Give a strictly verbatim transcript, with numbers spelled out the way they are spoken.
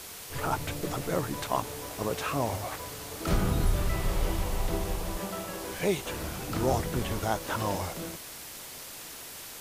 trapped at the very top of a tower. Fate brought me to that tower.